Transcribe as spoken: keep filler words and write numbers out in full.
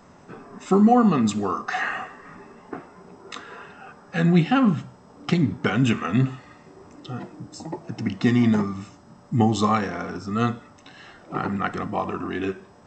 for Mormon's work. And we have King Benjamin uh, at the beginning of Mosiah, isn't it? I'm not going to bother to read it.